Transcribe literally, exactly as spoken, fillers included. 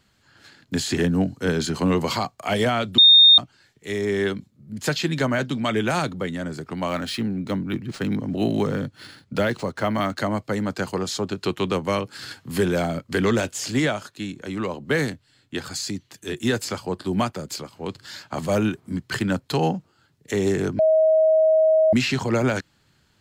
נשיאנו, זיכרונו לברכה, היה דוגמה, מצד שני גם היה דוגמה ללעג בעניין הזה, כלומר, אנשים גם לפעמים אמרו, די כבר כמה, כמה פעמים אתה יכול לעשות את אותו דבר, ולה, ולא להצליח, כי היו לו הרבה יחסית אי הצלחות, לעומת ההצלחות, אבל מבחינתו, מי שיכולה לה...